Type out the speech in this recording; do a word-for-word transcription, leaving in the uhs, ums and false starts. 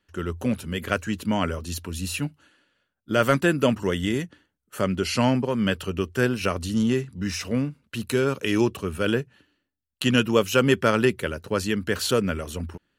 que le comte met gratuitement à leur disposition, la vingtaine d'employés, femmes de chambre, maîtres d'hôtel, jardiniers, bûcherons, piqueurs et autres valets, qui ne doivent jamais parler qu'à la troisième personne à leurs employés,